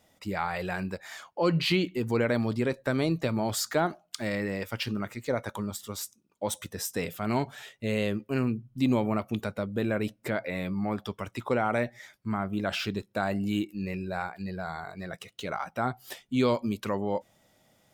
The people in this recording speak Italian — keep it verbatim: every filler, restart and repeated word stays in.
Island. Oggi voleremo direttamente a Mosca eh, facendo una chiacchierata col nostro st- ospite Stefano, eh, di nuovo una puntata bella ricca e molto particolare, ma vi lascio i dettagli nella, nella, nella chiacchierata. Io mi trovo